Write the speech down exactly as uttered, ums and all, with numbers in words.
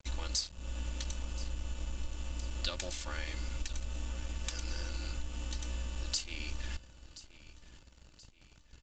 sequence, double frame, and then the T.